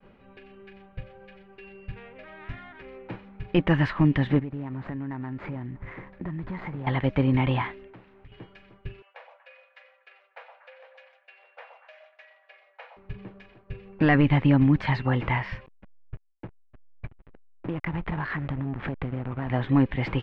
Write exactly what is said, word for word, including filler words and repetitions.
Y todos juntos viviríamos en una mansión, donde yo sería la veterinaria. La vida dio muchas vueltas. Y acabé trabajando en un bufete de abogados muy prestigioso.